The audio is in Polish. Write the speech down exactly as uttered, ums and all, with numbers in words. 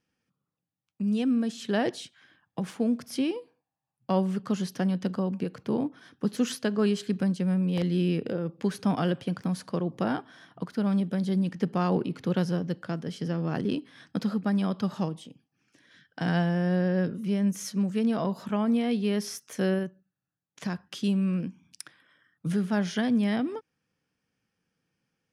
nie myśleć o funkcji, o wykorzystaniu tego obiektu, bo cóż z tego, jeśli będziemy mieli pustą, ale piękną skorupę, o którą nie będzie nikt dbał i która za dekadę się zawali, no to chyba nie o to chodzi. E, więc mówienie o ochronie jest takim wyważeniem